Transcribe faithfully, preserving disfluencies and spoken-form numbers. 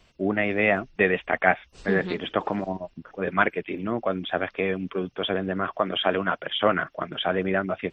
una idea de destacar. Es uh-huh. decir, esto es como de marketing, ¿no? Cuando sabes que un producto se vende más cuando sale una persona, cuando sale mirando hacia